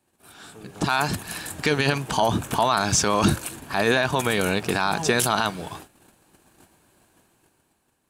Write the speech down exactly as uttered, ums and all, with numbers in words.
他跟别人跑跑马的时候，还在后面有人给他肩上按摩。